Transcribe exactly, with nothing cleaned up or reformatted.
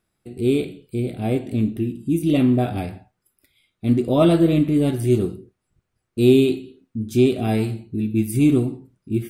A, a ith entry is lambda I, and the all other entries are zero. A, ji will be zero if